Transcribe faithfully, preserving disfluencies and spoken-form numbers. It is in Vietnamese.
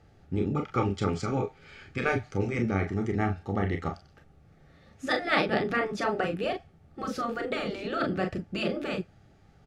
những bất công trong xã hội. Tiến Anh, phóng viên Đài Tiếng nói Việt Nam có bài đề cập. Dẫn lại đoạn văn trong bài viết, một số vấn đề lý luận và thực tiễn về